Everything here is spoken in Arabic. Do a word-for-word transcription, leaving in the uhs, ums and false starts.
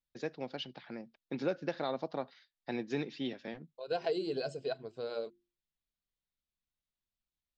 اجازات وما فيهاش امتحانات. انت دلوقتي داخل على فتره هنتزنق فيها، فاهم؟ هو ده حقيقي للاسف يا احمد. ف